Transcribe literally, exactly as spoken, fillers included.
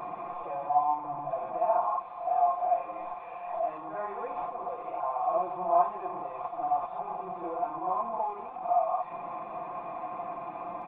step on a doubt our faith. And very recently, uh, I was reminded of this when I was talking to a non-believer